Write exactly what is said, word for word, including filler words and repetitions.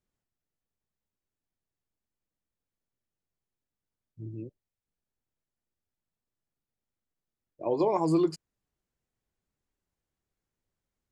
Hı hı. Ya o zaman hazırlık